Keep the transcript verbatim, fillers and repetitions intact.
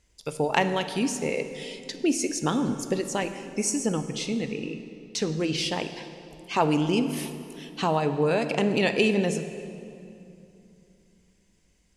before. And like you said, it took me six months, but it's like, this is an opportunity to reshape how we live, how I work. And, you know, even as a